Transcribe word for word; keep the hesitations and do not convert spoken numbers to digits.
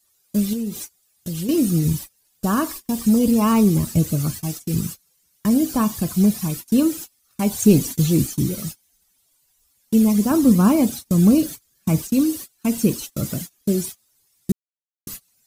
жить жизнью так, как мы реально этого хотим, а не так, как мы хотим хотеть жить ее. Иногда бывает, что мы хотим хотеть что-то. То есть